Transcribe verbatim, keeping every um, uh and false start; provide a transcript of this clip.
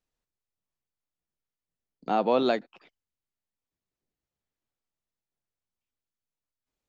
انا بقول لك.